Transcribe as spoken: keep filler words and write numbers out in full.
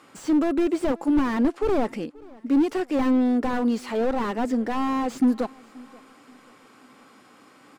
दासिमबो बे बिजाबखौ मानो फरायाखै बिनि थाखाय आं गावनि सायाव रागा जोंगासिनो दं।